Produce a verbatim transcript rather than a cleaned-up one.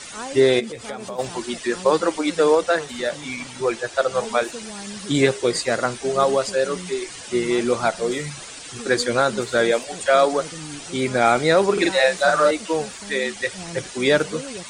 que escampa un poquito y después otro poquito de gotas y ya y vuelve a estar normal. Y después se arrancó un aguacero que, que los arroyos impresionantes, o sea, había mucha agua y me daba miedo porque tenía el carro ahí con, de, de, descubierto